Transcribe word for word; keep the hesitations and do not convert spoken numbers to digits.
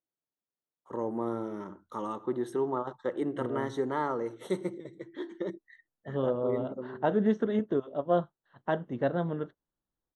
Roma, kalau aku justru malah ke Oh. Internazionale. Aku Oh, intern aku justru itu apa anti karena menurut